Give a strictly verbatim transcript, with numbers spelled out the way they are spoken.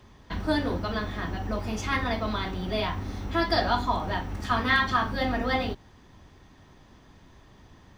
เพื่อนหนูกำลังหาแบบโลเคชั่นอะไรประมาณนี้เลยอะถ้าเกิดว่าขอแบบคราวหน้าพาเพื่อนมาด้วยอะไร